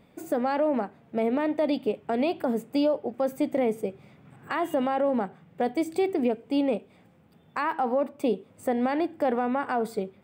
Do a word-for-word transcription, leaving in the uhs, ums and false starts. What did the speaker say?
સમારોહમાં મહેમાન તરીકે અનેક હસ્તીઓ ઉપસ્થિત રહેશે। આ સમારોહમાં પ્રતિષ્ઠિત વ્યક્તિને આ એવોર્ડથી સન્માનિત કરવામાં આવશે।